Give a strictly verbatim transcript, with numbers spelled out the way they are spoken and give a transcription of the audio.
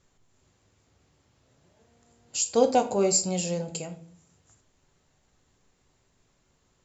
что такое снежинки